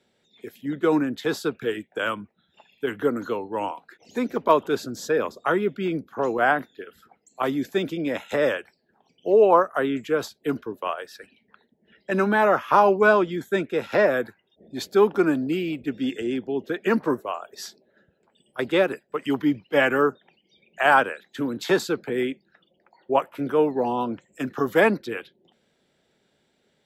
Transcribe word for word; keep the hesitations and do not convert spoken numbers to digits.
If you don't anticipate them, they're going to go wrong. Think about this in sales. Are you being proactive? Are you thinking ahead? Or are you just improvising? And no matter how well you think ahead, you're still going to need to be able to improvise. I get it, but you'll be better at it to anticipate what can go wrong and prevent it